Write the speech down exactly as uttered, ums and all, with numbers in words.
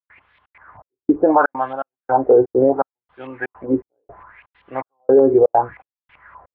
Existen varias maneras diferentes de definir la función de Heaviside, no todo ello equivalente.